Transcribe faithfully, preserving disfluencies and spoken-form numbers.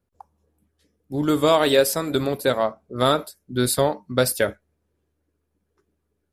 Boulevard Hyacinthe de Montserrat, vingt, deux cents Bastia